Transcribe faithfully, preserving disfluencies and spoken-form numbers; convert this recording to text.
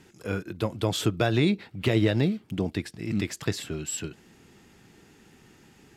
euh, dans, dans ce ballet guyanais dont ex- est extrait ce... ce